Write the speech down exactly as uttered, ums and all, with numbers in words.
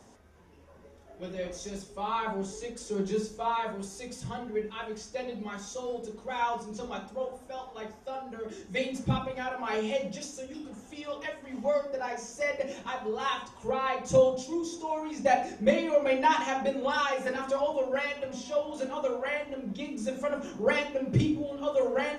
Whether it's just five or six or just five or six hundred, I've extended my soul to crowds until my throat felt like thunder, veins popping out of my head just so you could feel every word that I said. I've laughed, cried, told true stories that may or may not have been lies, and after all the random shows and other random gigs in front of random people and other random